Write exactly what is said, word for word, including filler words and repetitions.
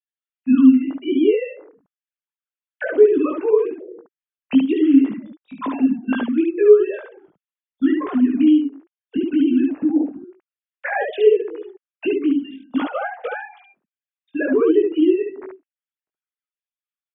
lum tye iye, kabedo mapol tye i kom nam Victoria me konyogi i pii me pur kacel ki tic mapatpat. Labolo tye